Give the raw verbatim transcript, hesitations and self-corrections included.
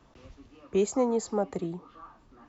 песня не смотри